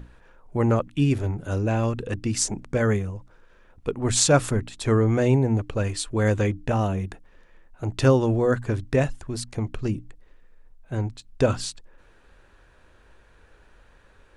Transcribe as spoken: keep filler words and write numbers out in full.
were not even allowed a decent burial, but were suffered to remain in the place where they died until the work of death was complete, and dust